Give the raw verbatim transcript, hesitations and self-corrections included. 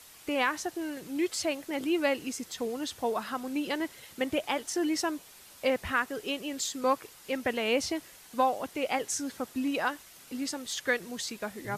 det er sådan nytænkende alligevel i sit tonesprog og harmonierne, men det er altid ligesom øh, pakket ind i en smuk emballage, hvor det altid forbliver ligesom skøn musik at høre